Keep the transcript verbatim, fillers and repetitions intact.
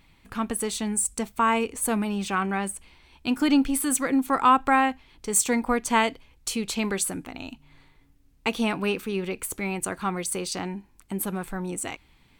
Compositions defy so many genres, including pieces written for opera, to string quartet, to chamber symphony. I can't wait for you to experience our conversation and some of her music.